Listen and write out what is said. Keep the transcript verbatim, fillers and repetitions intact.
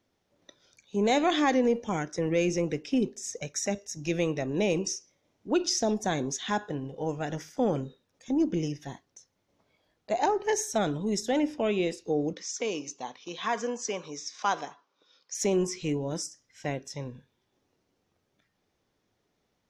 He never had any part in raising the kids except giving them names, which sometimes happened over the phone. Can you believe that? The eldest son, who is twenty-four years old, says that he hasn't seen his father since he was thirteen.